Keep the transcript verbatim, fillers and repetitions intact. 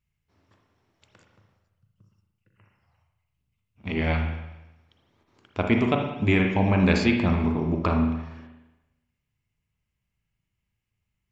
Iya, tapi itu kan direkomendasikan bro, bukan